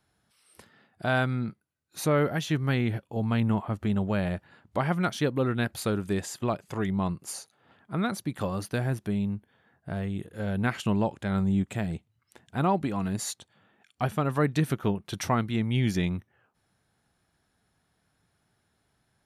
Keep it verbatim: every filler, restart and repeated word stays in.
Um, so as you may or may not have been aware, but I haven't actually uploaded an episode of this for like three months. And that's because there has been a, a national lockdown in the U K. And I'll be honest, I found it very difficult to try and be amusing